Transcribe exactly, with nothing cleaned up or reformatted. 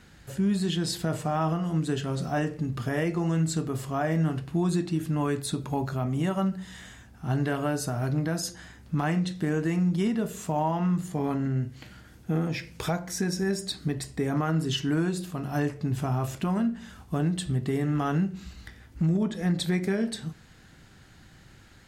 Physisches Verfahren, um sich aus alten Prägungen zu befreien und positiv neu zu programmieren. Andere sagen, dass Mindbuilding jede Form von Praxis ist, mit der man sich löst von alten Verhaftungen und mit denen man Mut entwickelt